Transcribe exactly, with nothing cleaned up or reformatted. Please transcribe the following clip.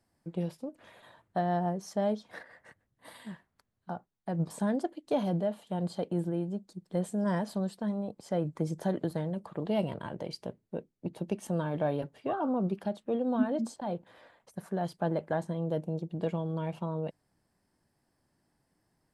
diyorsun. Eee, şey a e, sence peki hedef, yani, şey, izleyici kitlesi ne? Sonuçta, hani, şey, dijital üzerine kurulu ya genelde, işte, bö ütopik senaryolar yapıyor ama birkaç bölüm Hı hı. hariç şey, işte, flash bellekler, senin dediğin gibi dronlar falan ve